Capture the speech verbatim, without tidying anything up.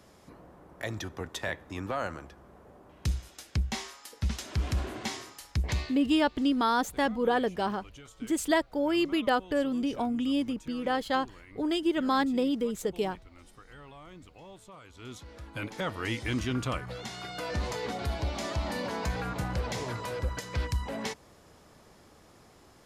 and to protect the environment. मिगी अपनी मां आस्तै बुरा लग्गा हा जिसलै कोई बी डाक्टर उं'दी औंगलियें दी पीड़ा शा उ'नें गी रमान नेईं देई सकेआ।